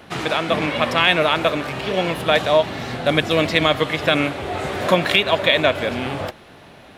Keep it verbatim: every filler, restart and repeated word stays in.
mit anderen Parteien oder anderen Regierungen vielleicht auch, damit so ein Thema wirklich dann konkret auch geändert wird.